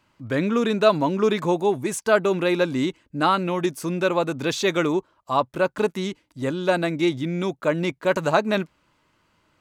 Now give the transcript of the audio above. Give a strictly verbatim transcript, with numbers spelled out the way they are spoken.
ಬೆಂಗ್ಳೂರಿಂದ ಮಂಗ್ಳೂರಿಗ್ ಹೋಗೋ ವಿಸ್ಟಾಡೋಮ್ ರೈಲಲ್ಲಿ ನಾನ್ ನೋಡಿದ್ ಸುಂದರ್ವಾದ ದೃಶ್ಯಗಳು, ಆ ಪ್ರಕೃತಿ ಎಲ್ಲ ನಂಗೆ ಇನ್ನೂ ಕಣ್ಣಿಗ್ ಕಟ್ದ್ ಹಾಗ್ ನೆನ್ಪ್.